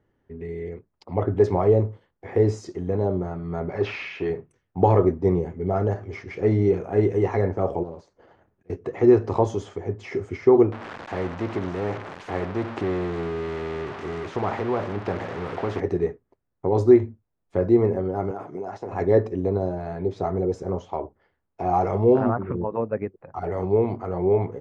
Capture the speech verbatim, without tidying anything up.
لماركت بليس معين، بحيث ان انا ما ما بقاش بهرج الدنيا، بمعنى مش مش اي اي اي حاجه نفعها وخلاص. الت- حته التخصص في حته الش- في الشغل هيديك ال هيديك آه، آه، سمعه حلوه ان انت م- كويس في الحته دي. فاهم قصدي؟ فدي من من من من احسن الحاجات اللي انا نفسي اعملها، بس انا واصحابي. آه، على انا العموم. معاك في الموضوع ده جدا. على العموم على العموم